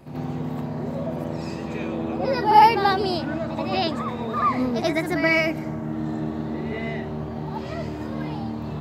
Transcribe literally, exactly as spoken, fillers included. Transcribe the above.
It's a bird, Mommy. I think. Is that a bird?